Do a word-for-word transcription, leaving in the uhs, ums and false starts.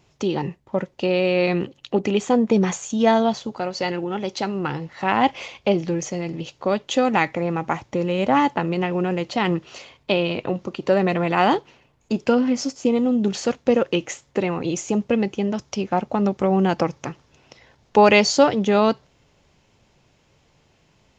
castigan porque utilizan demasiado azúcar, o sea, en algunos le echan manjar, el dulce del bizcocho, la crema pastelera, también algunos le echan eh, un poquito de mermelada y todos esos tienen un dulzor pero extremo y siempre me tiendo a hostigar cuando pruebo una torta. Por eso yo